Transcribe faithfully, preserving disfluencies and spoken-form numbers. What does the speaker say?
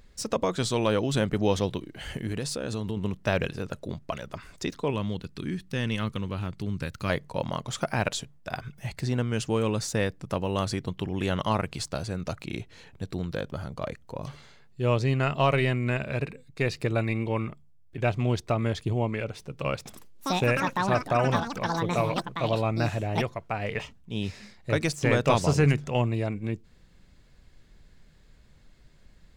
Tässä tapauksessa ollaan jo useampi vuosi oltu yhdessä ja se on tuntunut täydelliseltä kumppanilta. Sitten kun ollaan muutettu yhteen, niin alkanut vähän tunteet kaikkoamaan, koska ärsyttää. Ehkä siinä myös voi olla se, että tavallaan siitä on tullut liian arkista ja sen takia ne tunteet vähän kaikkoaa. Joo, siinä arjen keskellä niin kun pitäisi muistaa myöskin huomioida sitä toista. Se, se saattaa unohtua, kun tav- tavallaan nähdään joka päivä. Niin, kaikesta tulee tavalla. Tuossa se nyt on ja nyt